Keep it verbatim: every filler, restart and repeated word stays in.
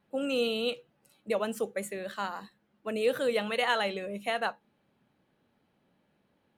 พรุ่งนี้เดี๋ยววันศุกร์ไปซื้อค่ะวันนี้ก็คือยังไม่ได้อะไรเลยแค่แบบ